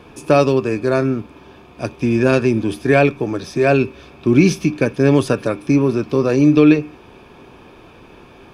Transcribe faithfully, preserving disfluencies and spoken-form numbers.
Estado de gran actividad industrial, comercial, turística, tenemos atractivos de toda índole.